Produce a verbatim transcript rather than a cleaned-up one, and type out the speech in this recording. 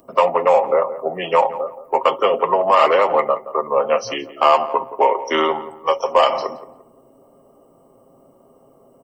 ต้องบ่ยอมแล้วผมมียอมแล้วพวกกันเทิงเพิ่นลงมาแล้วเหมือนนั้นเพิ่นว่ายังสิถามคนพวกจืมรัฐบาล